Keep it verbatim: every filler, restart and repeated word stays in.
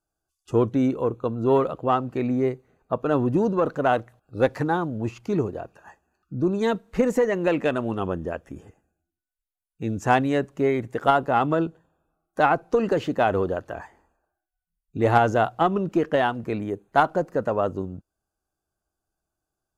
چھوٹی اور کمزور اقوام کے لیے اپنا وجود برقرار رکھنا مشکل ہو جاتا ہے۔ دنیا پھر سے جنگل کا نمونہ بن جاتی ہے۔ انسانیت کے ارتقاء کا عمل تعطل کا شکار ہو جاتا ہے۔ لہٰذا امن کے قیام کے لیے طاقت کا توازن